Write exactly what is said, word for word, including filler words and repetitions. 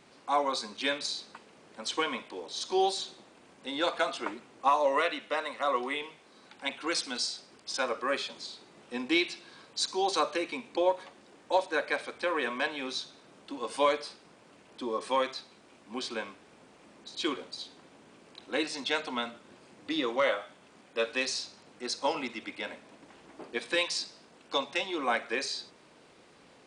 hours in gyms and swimming pools. Schools in your country are already banning Halloween and Christmas celebrations. Indeed, schools are taking pork off their cafeteria menus to avoid, to avoid Muslim students. Ladies and gentlemen, be aware that this is only the beginning. If things continue like this,